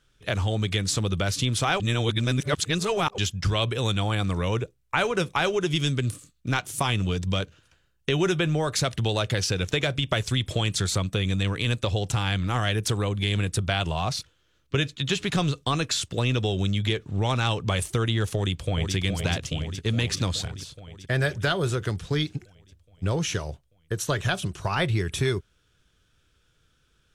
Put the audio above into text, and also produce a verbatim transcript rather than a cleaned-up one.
at home against some of the best teams. So I, you know, against oh wow, just drub Illinois on the road. I would have, I would have even been not fine with, but it would have been more acceptable. Like I said, if they got beat by three points or something and they were in it the whole time, and all right, it's a road game and it's a bad loss. But it, it just becomes unexplainable when you get run out by thirty or forty points forty against points, that team. forty, it makes no sense. And that, that was a complete no-show. It's like, have some pride here, too.